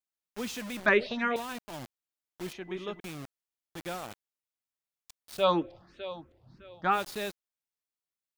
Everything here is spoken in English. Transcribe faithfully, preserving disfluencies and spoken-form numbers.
we should be basing our life on. We should be looking to God. So, so God says,